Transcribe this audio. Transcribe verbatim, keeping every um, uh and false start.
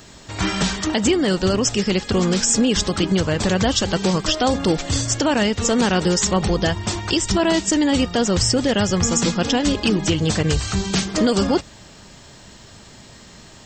Адзіная ў беларускіх электронных СМІ штотыднёвая перадача такога кшталту ствараецца на радыё «Свабода» і ствараецца менавіта заўсёды разам са слухачамі і ўдзельнікамі. Новы год